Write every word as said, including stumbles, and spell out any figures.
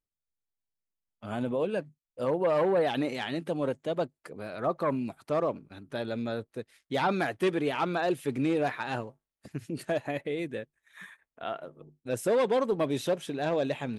انا بقول لك، هو هو يعني يعني انت مرتبك رقم محترم، انت لما ت... يا عم اعتبر يا عم ألف جنيه رايح قهوة. انت ايه ده؟ آه، بس هو برضه ما بيشربش القهوة اللي احنا